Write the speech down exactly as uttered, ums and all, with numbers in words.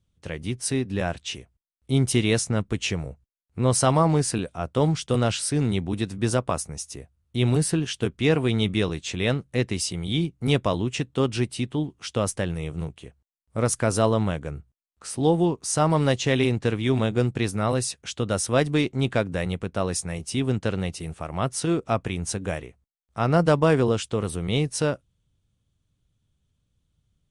Традиции для Арчи. Интересно, почему. Но сама мысль о том, что наш сын не будет в безопасности, и мысль, что первый небелый член этой семьи не получит тот же титул, что остальные внуки, рассказала Меган. К слову, в самом начале интервью Меган призналась, что до свадьбы никогда не пыталась найти в интернете информацию о принце Гарри. Она добавила, что, разумеется,